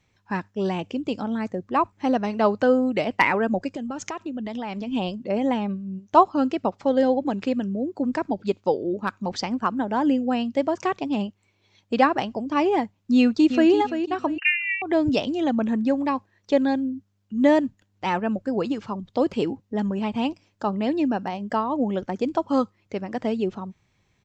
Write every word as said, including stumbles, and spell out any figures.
hoặc là kiếm tiền online từ blog, hay là bạn đầu tư để tạo ra một cái kênh podcast như mình đang làm chẳng hạn, để làm tốt hơn cái portfolio của mình khi mình muốn cung cấp một dịch vụ hoặc một sản phẩm nào đó liên quan tới podcast chẳng hạn. Thì đó, bạn cũng thấy là nhiều chi phí lắm, nó không đơn giản như là mình hình dung đâu. Cho nên nên tạo ra một cái quỹ dự phòng tối thiểu là mười hai tháng. Còn nếu như mà bạn có nguồn lực tài chính tốt hơn thì bạn có thể dự phòng